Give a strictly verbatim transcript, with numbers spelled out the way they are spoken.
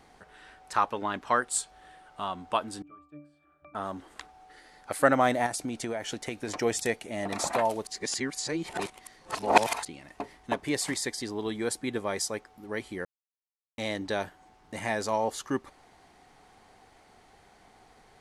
top of the line parts, um, buttons and joysticks. Um, a friend of mine asked me to actually take this joystick and install what's a safety in it. And a P S three sixty is a little U S B device like right here, and uh, it has all screw